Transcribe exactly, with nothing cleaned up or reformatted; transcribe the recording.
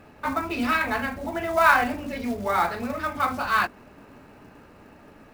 ทำบ้างดีห้างงั้นนะกูก็ไม่ได้ว่าอะไรถ้ามึงจะอยู่อ่ะแต่มึงต้องทำความสะอาด